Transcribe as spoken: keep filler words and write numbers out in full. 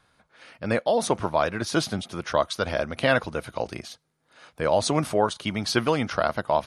And they also provided assistance to the trucks that had mechanical difficulties. They also enforced keeping civilian traffic off